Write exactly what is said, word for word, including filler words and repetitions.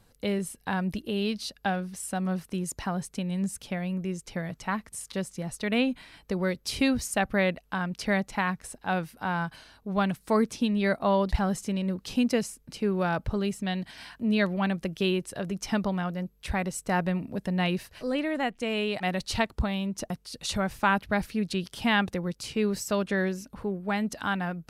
is um, the age of some of these Palestinians carrying these terror attacks. Just yesterday, there were two separate um, terror attacks of uh, one fourteen-year-old Palestinian who came to, to uh, policemen near one of the gates of the Temple Mount and tried to stab him with a knife. Later that day, at a checkpoint at Sharafat refugee camp, there were two soldiers who went on a